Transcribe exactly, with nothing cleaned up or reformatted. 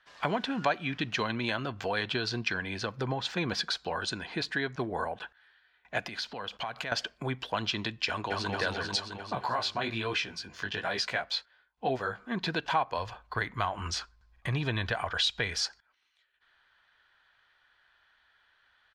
I want to invite you to join me on the voyages and journeys of the most famous explorers in the history of the world. At the Explorers Podcast, we plunge into jungles, jungles and deserts, and deserts, across mighty oceans and frigid ice caps, over and to the top of great mountains, and even into outer space.